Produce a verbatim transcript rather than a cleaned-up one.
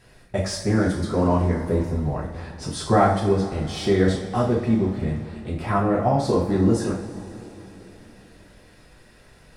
experience what's going on here in Faith in the Morning. Subscribe to us and share so other people can encounter it. Also, if you're listening